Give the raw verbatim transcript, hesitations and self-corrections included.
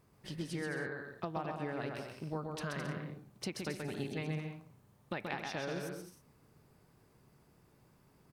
because your a lot of your like work time takes place in the evening, like at shows.